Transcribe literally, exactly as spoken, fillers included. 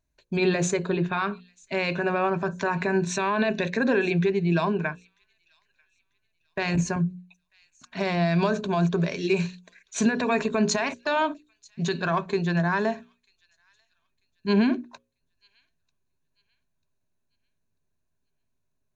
mille secoli fa, eh, quando avevano fatto la canzone per credo le Olimpiadi di Londra, penso. Eh, molto molto belli. Sei andato a qualche concerto? Ge- Rock in generale? Mhm.